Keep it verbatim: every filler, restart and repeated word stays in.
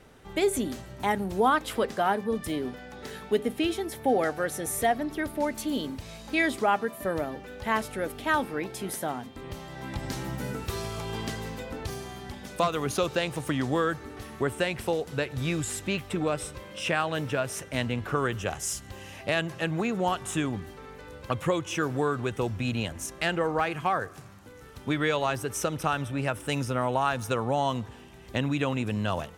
busy and watch what God will do. With Ephesians four, verses seven through fourteen, here's Robert Furrow, pastor of Calvary, Tucson. Father, we're so thankful for your word. We're thankful that you speak to us, challenge us, and encourage us. And, and we want to approach your word with obedience and a right heart. We realize that sometimes we have things in our lives that are wrong and we don't even know it.